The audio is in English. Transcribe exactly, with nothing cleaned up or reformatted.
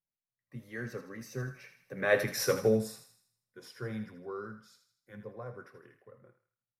The years of research, the magic symbols, the strange words, and the laboratory equipment.